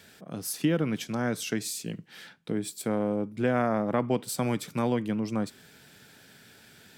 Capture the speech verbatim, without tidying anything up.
сферы, начиная с шесть семь. То есть для работы самой технологии нужна